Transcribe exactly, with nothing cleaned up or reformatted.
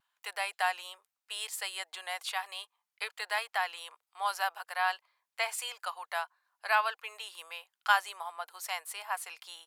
ابتدائی تعلیم پیر سید جنید شاہ نے ابتدائی تعلیم موضع بھکرال تحصیل کہوٹہ راولپنڈی ہی میں قاضی محمد حسین سے حاصل کی۔